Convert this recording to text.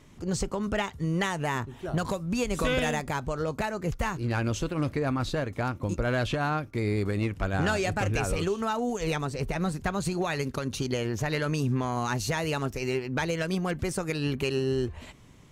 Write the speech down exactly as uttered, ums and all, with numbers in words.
no se compra nada. Claro. No conviene comprar sí. acá, por lo caro que está. Y a nosotros nos queda más cerca comprar allá que venir para No, y aparte es el uno a uno, digamos, estamos, estamos igual en, con Chile, sale lo mismo. Allá, digamos, vale lo mismo el peso que el... Que el